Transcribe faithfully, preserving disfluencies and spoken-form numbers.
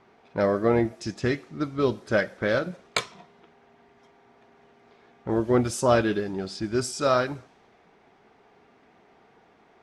Now we're going to take the build tack pad and we're going to slide it in. You'll see this side